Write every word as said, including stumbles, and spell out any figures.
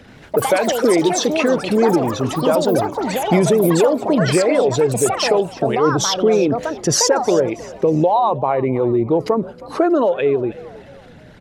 The feds created secure communities in two thousand eight, using local jails as the choke point or the screen to separate the law-abiding illegal from criminal alien.